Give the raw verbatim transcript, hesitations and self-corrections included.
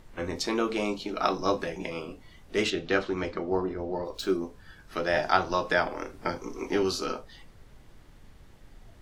A Nintendo GameCube, I love that game. They should definitely make a Wario World two for that. I love that one. It was a